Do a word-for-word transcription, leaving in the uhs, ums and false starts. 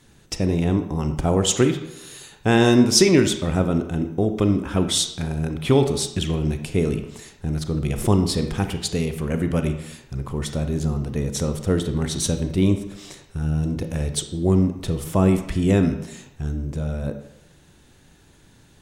ten a.m. on Power Street. And the seniors are having an open house, and Kyotos is running a Cayley, and it's going to be a fun Saint Patrick's Day for everybody. And of course that is on the day itself, Thursday, March the seventeenth, and uh, it's one till five p.m. and uh,